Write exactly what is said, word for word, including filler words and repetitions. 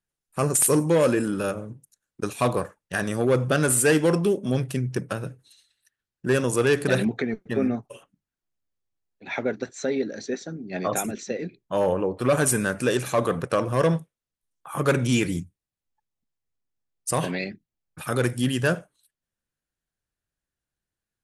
الحالة الصلبة لل... للحجر، يعني هو اتبنى ازاي برضو ممكن تبقى ليا نظرية كده. يعني ممكن يمكن يكون الحجر ده اتسيل اساسا، يعني أصل اتعمل سائل. اه لو تلاحظ ان هتلاقي الحجر بتاع الهرم حجر جيري، صح؟ تمام. الحجر الجيري ده